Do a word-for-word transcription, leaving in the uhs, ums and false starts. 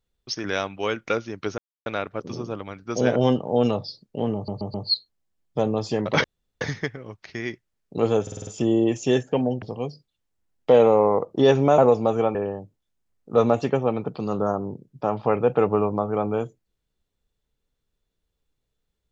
y le dan vueltas y empiezan a dar patos a Mm, Salamandrita sea. un- unos, unos, unos. O sea, no siempre. Ok. O sea, sí, sí es como un ojos, pero, y es más a los más grandes. Los más chicos solamente pues no le dan tan fuerte, pero pues los más grandes